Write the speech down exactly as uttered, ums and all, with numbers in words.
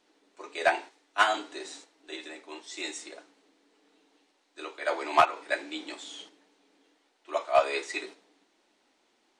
porque eran antes de ellos tener conciencia de lo que era bueno o malo, eran niños. Tú lo acabas de decir.